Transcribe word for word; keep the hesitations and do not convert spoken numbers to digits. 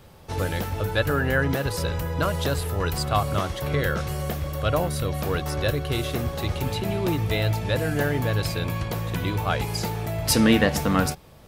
Clinic of veterinary medicine, not just for its top-notch care, but also for its dedication to continually advance veterinary medicine to new heights. To me, that's the most